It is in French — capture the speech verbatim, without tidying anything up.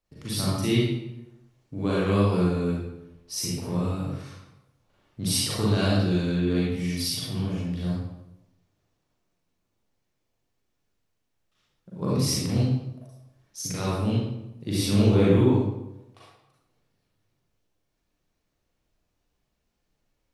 Plus synthé. Ou alors, euh, c'est quoi? Une citronnade euh, avec du jus de citron, moi j'aime bien. Ouais, oui, c'est bon. C'est grave bon. Et sinon, ouais, l'eau.